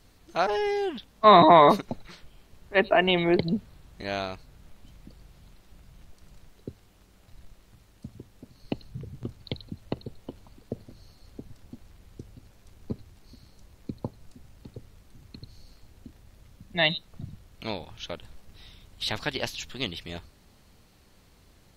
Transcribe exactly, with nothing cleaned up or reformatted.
Nein! Oh. Jetzt annehmen müssen. Ja. Nein. Oh, schade. Ich habe gerade die ersten Sprünge nicht mehr.